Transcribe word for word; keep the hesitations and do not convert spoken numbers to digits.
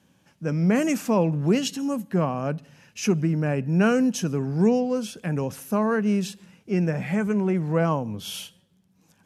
The manifold wisdom of God should be made known to the rulers and authorities in the heavenly realms.